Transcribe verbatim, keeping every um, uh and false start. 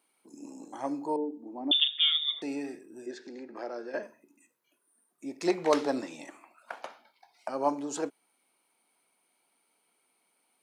हमको घुमाना चाहिए, इसकी लीड बाहर आ जाए। ये क्लिक बॉल पेन नहीं है। अब हम दूसरे